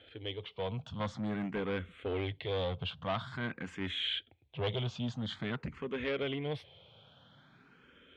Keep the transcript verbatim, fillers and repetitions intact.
Ich bin mega gespannt, was wir in dieser Folge äh, besprechen. Es ist, die Regular Season ist fertig von den Herren, Linus.